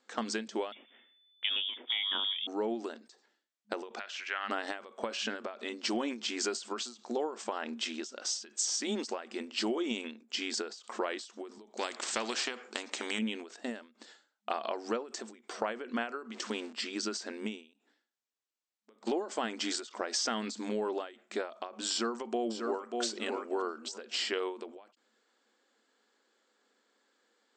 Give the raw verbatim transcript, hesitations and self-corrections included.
comes into us. Roland. Hello, Pastor John. I have a question about enjoying Jesus versus glorifying Jesus. It seems like enjoying Jesus Christ would look like fellowship and communion with him, uh, a relatively private matter between Jesus and me. But glorifying Jesus Christ sounds more like uh, observable, observable works and words that show the